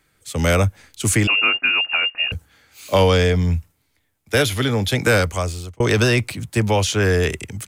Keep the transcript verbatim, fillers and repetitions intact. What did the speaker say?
som er der. Sofie. Og øhm, der er selvfølgelig nogle ting, der presser sig på. Jeg ved ikke, det er vores, øh,